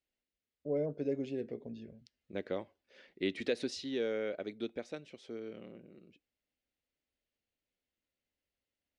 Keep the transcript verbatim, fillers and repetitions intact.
Ouais, en pédagogie à l'époque, on dit, ouais. D'accord. Et tu t'associes, heu, avec d'autres personnes sur ce